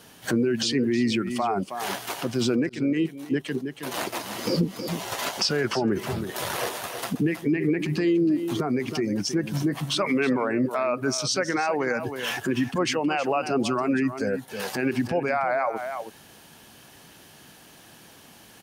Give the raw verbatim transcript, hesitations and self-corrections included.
and they seem to be easier to find. But there's a Nick and Nick, Nick and Nick and, say it for me. Nic, nic, nicotine, it's not nicotine, it's nic, nic, something membrane. Uh, this is the second eyelid, and if you push on that, a lot of times they're underneath there. And if you pull the eye out,